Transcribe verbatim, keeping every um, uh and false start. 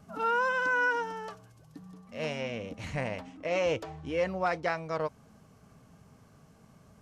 Eh, eh, yen wajang ngerok